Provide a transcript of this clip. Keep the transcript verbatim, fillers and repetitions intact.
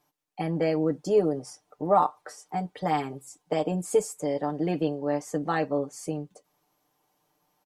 and there were dunes, rocks, and plants that insisted on living where survival seemed.